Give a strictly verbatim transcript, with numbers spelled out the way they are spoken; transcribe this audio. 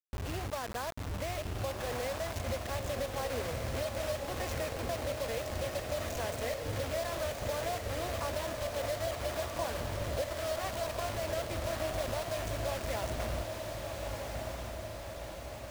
Ibadat de păcănele și de casă de farine. Eu cunoscut de ștercută în București, pe sectorul șase, când eram la școală, nu aveam păcănele de pe școală. Într-un oraș normal, noi n-am fi fost niciodată în situația asta.